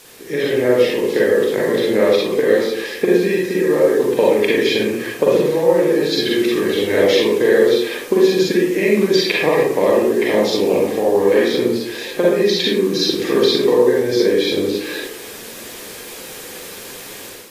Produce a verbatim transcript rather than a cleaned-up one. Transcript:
International Affairs, Family International Affairs, is the theoretical publication of the Florida Institute for International Affairs, which is the English counterpart of the Council on Foreign Relations, and these two subversive organizations